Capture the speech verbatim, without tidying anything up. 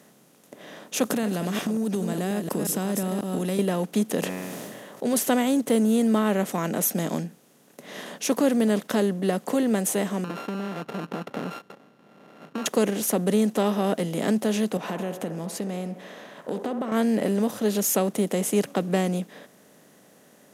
شكرا لمحمود وملاك وسارة وليلى وبيتر ومستمعين تانيين ما عرفوا عن أسمائهم. شكر من القلب لكل من ساهم بصناعة البودكاست. نشكر صابرين طه اللي أنتجت وحررت الموسمين، وطبعا المخرج الصوتي تيسير قباني.